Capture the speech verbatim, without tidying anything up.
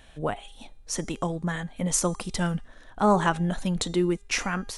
"Way," said the old man in a sulky tone, "I'll have nothing to do with tramps.